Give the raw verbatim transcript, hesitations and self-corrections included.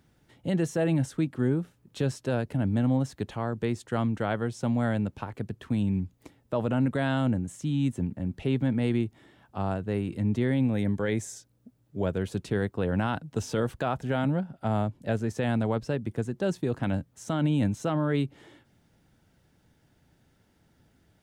Into setting a sweet groove, just uh, kind of minimalist guitar, bass, drum, drivers somewhere in the pocket between Velvet Underground and the Seeds and, and Pavement maybe. Uh, they endearingly embrace, whether satirically or not, the surf goth genre, uh, as they say on their website, because it does feel kind of sunny and summery.